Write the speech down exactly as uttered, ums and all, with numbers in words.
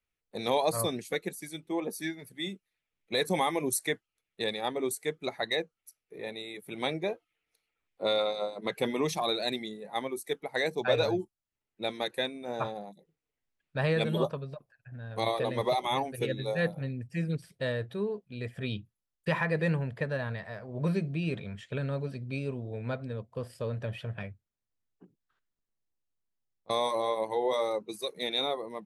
ان هو اه. اصلا مش فاكر سيزون اتنين ولا سيزون تلاتة، لقيتهم عملوا سكيب، يعني عملوا سكيب لحاجات يعني في المانجا. آه ما كملوش على الانمي، عملوا سكيب لحاجات ايوه ايوه. وبداوا لما كان صح. آه ما هي دي لما النقطة بقى بالظبط اللي احنا آه لما بنتكلم فيها. بقى معاهم في هي ال بالذات من سيزون اتنين ل تلاتة، في حاجة بينهم كده يعني، آه، وجزء كبير. المشكلة ان هو جزء كبير ومبني بالقصة وانت مش فاهم حاجة. اه اه هو بالظبط، يعني انا